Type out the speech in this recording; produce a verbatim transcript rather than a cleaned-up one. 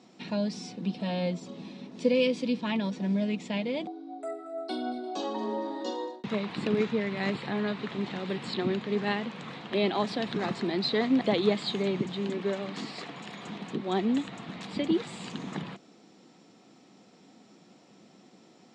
house because today is city finals and I'm really excited. Okay, so we're here, guys. I don't know if you can tell, but it's snowing pretty bad. And also I forgot to mention that yesterday the junior girls won cities.